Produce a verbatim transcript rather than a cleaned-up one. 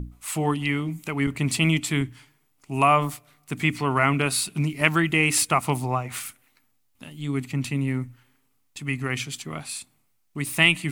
for you, that we would continue to love the people around us in the everyday stuff of life, that you would continue to be gracious to us. We thank you